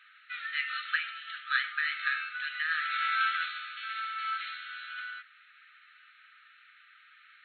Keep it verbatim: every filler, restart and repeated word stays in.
แต่ก็ไปจุดหมายปลายทางจนได้